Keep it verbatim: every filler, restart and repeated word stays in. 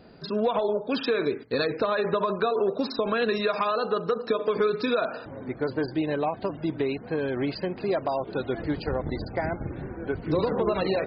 waxa uu ku sheegay inay tahay dabagal uu ku sameeyo xaaladda dadka qaxootiga. Because there's been a lot of debate uh, recently about uh, the future of this camp. The future